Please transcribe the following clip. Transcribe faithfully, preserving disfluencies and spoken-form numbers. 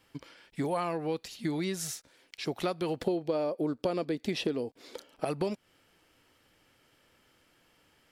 You are what you is, שהוקלט ברופו באולפן הביתי שלו. אלבום